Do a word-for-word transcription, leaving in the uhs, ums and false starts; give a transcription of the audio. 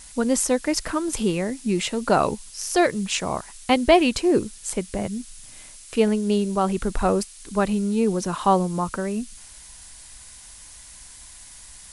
When the circus comes here, you shall go, certain sure, and Betty too, said Ben, feeling mean while he proposed what he knew was a hollow mockery.